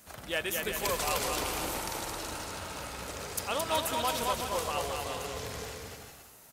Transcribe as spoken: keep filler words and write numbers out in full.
Yeah, this yeah, is the core of Outlaw. I don't know too much about the core of Outlaw.